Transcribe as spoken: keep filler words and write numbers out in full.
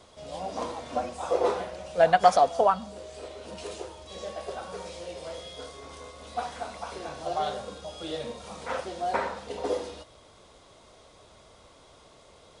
Là nắp đó sọp khoan.